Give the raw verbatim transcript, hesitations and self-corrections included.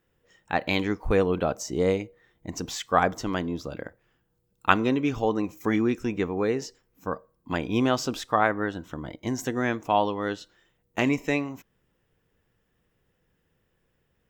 at andrew coelho dot c a and subscribe to my newsletter. I'm going to be holding free weekly giveaways for my email subscribers and for my Instagram followers. Anything